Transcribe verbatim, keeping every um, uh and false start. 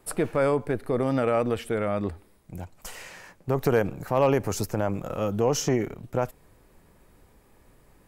Pa je opet korona radila što je radila. Da. Doktore, hvala lijepo što ste nam došli.